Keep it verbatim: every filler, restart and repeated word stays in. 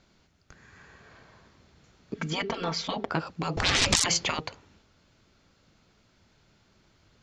Где-то на сопках багульник растет.